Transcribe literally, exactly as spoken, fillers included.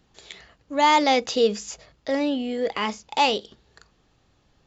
Relatives, N U S A